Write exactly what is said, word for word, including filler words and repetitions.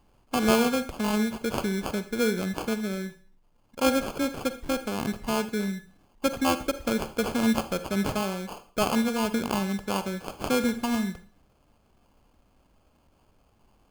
At no other times was she so blue and silvery. Or the streets of purple and cardoon, which marked the place of the sandsputs and stars, the unrevolving island waters, so defined.